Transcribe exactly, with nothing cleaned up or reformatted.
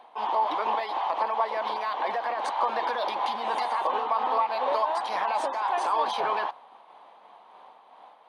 イブンベイ、パタノバイアミーが間から突っ込んでくる。一気に抜けた。ルーマンドワネット突き放すか。差を広げ